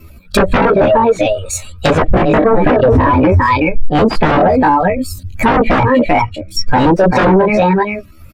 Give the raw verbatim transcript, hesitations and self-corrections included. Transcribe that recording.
Designs is a principal for designer, designer, installer, installers, contractors, contractors, plans examiner, examiner,